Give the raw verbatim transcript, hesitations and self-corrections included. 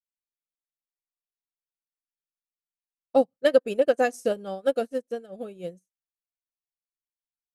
哦，那个比那个再深哦，那个是真的会淹死。